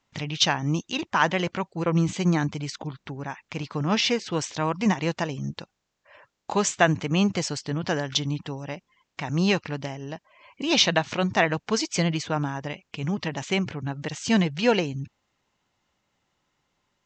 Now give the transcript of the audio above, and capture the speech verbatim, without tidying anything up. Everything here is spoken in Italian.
tredici anni, il padre le procura un insegnante di scultura che riconosce il suo straordinario talento. Costantemente sostenuta dal genitore, Camille Claudel riesce ad affrontare l'opposizione di sua madre, che nutre da sempre un'avversione violenta